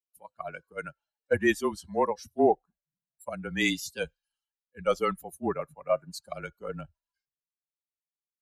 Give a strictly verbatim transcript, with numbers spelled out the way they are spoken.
verkalle könne. Et is aus Moderspruch van de meeste en dat is einfach froh, dat wir dat ins Kalle könne.